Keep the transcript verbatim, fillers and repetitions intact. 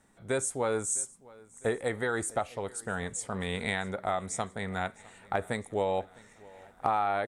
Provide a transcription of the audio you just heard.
This was a, a very special experience for me, and um, something that I think will uh,